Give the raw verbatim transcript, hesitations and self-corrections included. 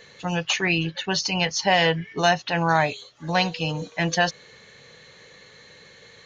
from the tree, twisting its head left and right, blinking and testing.